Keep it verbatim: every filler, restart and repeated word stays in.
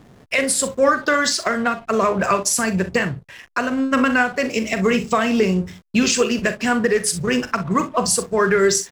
And supporters are not allowed outside the tent. Alam naman natin in every filing, usually the candidates bring a group of supporters